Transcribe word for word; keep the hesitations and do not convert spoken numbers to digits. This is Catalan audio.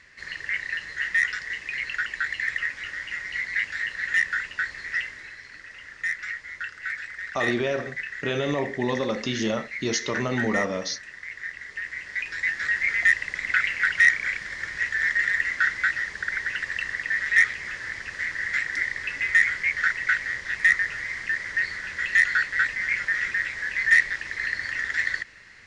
A l'hivern prenen el color de la tija i es tornen morades.